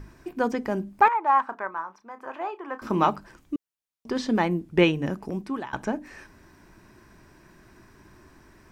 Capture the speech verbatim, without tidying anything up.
dat ik een paar dagen per maand met redelijk gemak tussen mijn benen kon toelaten.